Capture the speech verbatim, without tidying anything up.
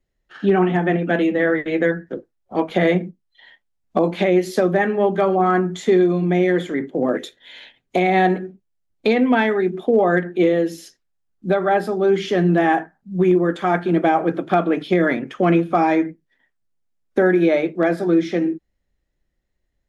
You don't have anybody there either? Okay. Okay, so then we'll go on to mayor's report. And in my report is the resolution that we were talking about with the public hearing, twenty-five thirty-eight, resolution